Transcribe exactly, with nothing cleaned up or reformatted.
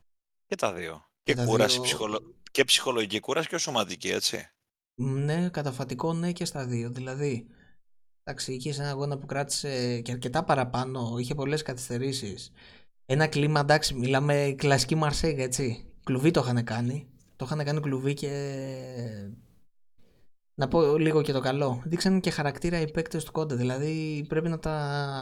Και τα δύο. Και, και κούραση, δύο... ψυχολο... και ψυχολογική κούραση και σωματική, έτσι. Ναι, καταφατικό ναι και στα δύο. Δηλαδή, εντάξει, είχε ένα αγώνα που κράτησε και αρκετά παραπάνω, είχε πολλές καθυστερήσεις. Ένα κλίμα, εντάξει, μιλάμε κλασική Μαρσέγα, έτσι. Κλουβί το είχαν κάνει. Το είχαν κάνει κλουβί και... Να πω λίγο και το καλό. Δείξαν και χαρακτήρα οι παίκτες του Κόντε. Δηλαδή πρέπει να τα